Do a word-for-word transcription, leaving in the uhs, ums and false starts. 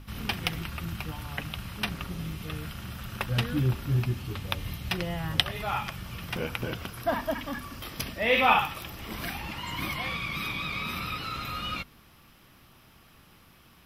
Yeah. Ava! Ava!